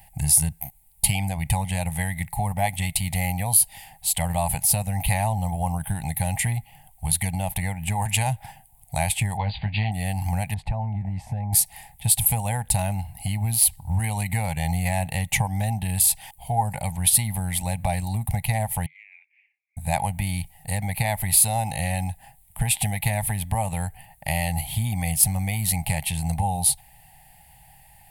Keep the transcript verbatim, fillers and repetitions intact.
This is a team that we told you had a very good quarterback, J T Daniels. Started off at Southern Cal, number one recruit in the country. Was good enough to go to Georgia. Last year at West Virginia, and we're not just telling you these things just to fill airtime. He was really good, and he had a tremendous horde of receivers led by Luke McCaffrey. That would be Ed McCaffrey's son and Christian McCaffrey's brother, and he made some amazing catches in the Bulls.